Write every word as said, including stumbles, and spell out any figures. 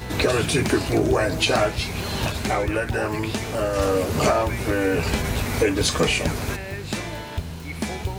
security people who are in charge, I will let them uh, have uh, a discussion.